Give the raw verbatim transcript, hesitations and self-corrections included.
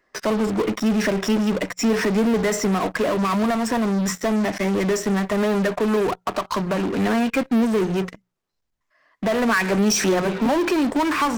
تفلفص بق كيري فالكيري يبقى كتير فدي اللي دسمة اوكي، او معمولة مثلا بالسمنة فهي دسمة تمام، ده كله اتقبله، انما هي كانت مزيتة، ده اللي ما عجبنيش فيها. بس ممكن يكون حظ